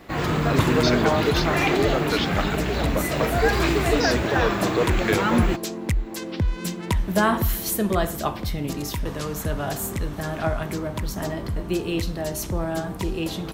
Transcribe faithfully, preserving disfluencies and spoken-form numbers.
Algunos efectos incluyen al personaje principal, así como el motor geomóvil. V A F symbolizes opportunities for those of us that are underrepresented, the Asian diaspora, the Asian